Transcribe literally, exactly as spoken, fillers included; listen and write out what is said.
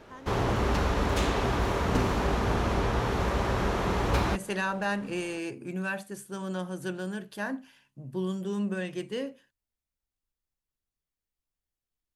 Mesela ben e, üniversite sınavına hazırlanırken bulunduğum bölgede